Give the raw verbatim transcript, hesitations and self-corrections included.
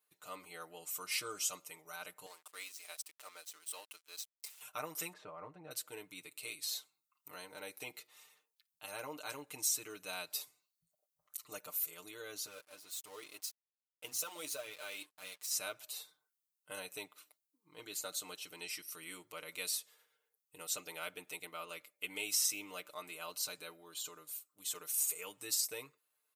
come here, well, for sure something radical and crazy has to come as a result of this. I don't think so. I don't think that's going to be the case, right? And I think, and I don't, I don't consider that like a failure as a as a story. It's in some ways I, I, I accept, and I think maybe it's not so much of an issue for you, but I guess, you know, something I've been thinking about, like, it may seem like on the outside that we're sort of, we sort of failed this thing,